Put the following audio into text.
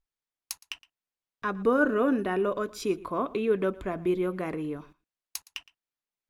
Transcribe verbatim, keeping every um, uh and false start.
aboro ndalo ochiko iyudo prabiriyo gariyo.